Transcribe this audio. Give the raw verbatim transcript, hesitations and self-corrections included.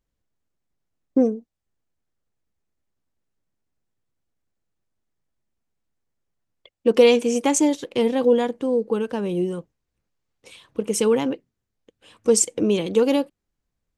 Mm. Lo que necesitas es, es regular tu cuero cabelludo, porque seguramente, pues mira, yo creo.